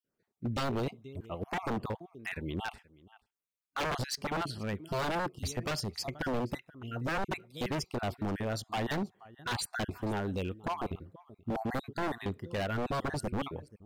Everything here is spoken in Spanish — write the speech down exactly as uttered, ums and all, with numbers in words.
debe, en algún momento, terminar. Ambos esquemas requieren que sepas exactamente a dónde quieres que las monedas vayan hasta el final del código, momento en el que quedarán libres de nuevo.